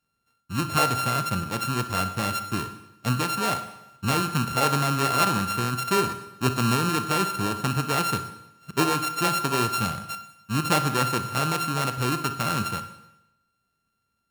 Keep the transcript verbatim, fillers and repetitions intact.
You call the shots on what's in your podcast too. And guess what? Now you can call them on your auto insurance too, with the Name Your Price tool from Progressive. It works just the way it sounds. You tell Progressive how much you want to pay for car insurance.